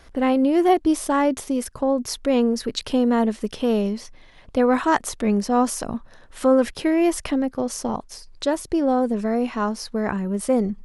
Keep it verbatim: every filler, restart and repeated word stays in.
But I knew that besides these cold springs which came out of the caves, there were hot springs also, full of curious chemical salts, just below the very house where I was in.